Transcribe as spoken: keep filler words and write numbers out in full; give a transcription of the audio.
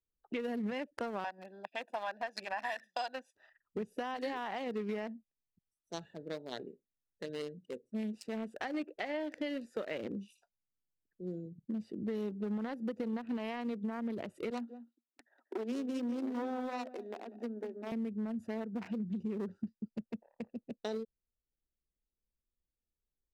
كده الباب طبعًا الحيطة ما لهاش جناحات خالص والساعة ليها عقارب يعني. صح برافو عليكِ، تمام كده. ماشي هاسألِك آخر سؤال. إمم. ماشي ب بمناسبة إن إحنا يعني بنعمل أسئلة، قولي لي مين هو اللي قدّم برنامج من سيربح المليون؟ ال